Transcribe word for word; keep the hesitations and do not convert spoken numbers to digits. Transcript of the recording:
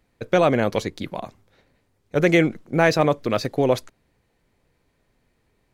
että pelaaminen on tosi kivaa. Jotenkin näin sanottuna se kuulostaa